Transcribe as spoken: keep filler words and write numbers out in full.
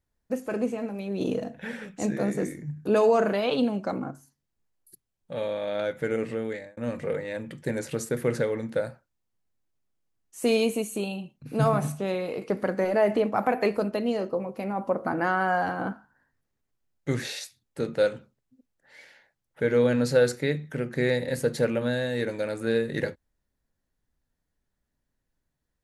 desperdiciando mi vida. Entonces Sí. lo borré y nunca más. Ay, pero re bien, re bien. Tienes resto de fuerza de voluntad. Sí, sí, sí. No, es que, que perdera de tiempo. Aparte el contenido como que no aporta nada. Uf, total. Pero bueno, ¿sabes qué? Creo que esta charla me dieron ganas de ir a